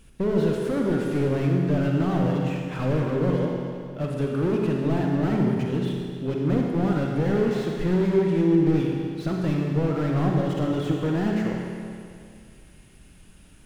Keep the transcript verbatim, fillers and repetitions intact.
There was a further feeling that a knowledge, however little, of the Greek and Latin languages would make one a very superior human being, something bordering almost on the supernatural.